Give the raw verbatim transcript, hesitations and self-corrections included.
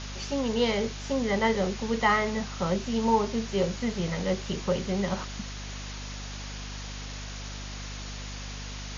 心里面心里的那种孤单和寂寞，就只有自己能够体会，真的。